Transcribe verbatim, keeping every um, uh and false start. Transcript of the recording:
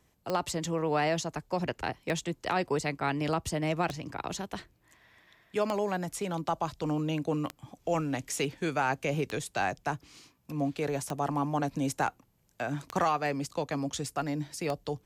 lapsen surua ei osata kohdata. Jos nyt aikuisenkaan, niin lapsen ei varsinkaan osata. Joo, mä luulen, että siinä on tapahtunut niin kuin onneksi hyvää kehitystä, että mun kirjassa varmaan monet niistä äh, kraaveimmista kokemuksista niin sijoittu